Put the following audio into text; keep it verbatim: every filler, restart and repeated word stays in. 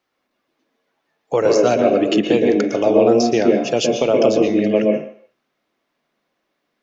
A hores d'ara la Viquipèdia en català-valencià ja ha superat els vint mil articles.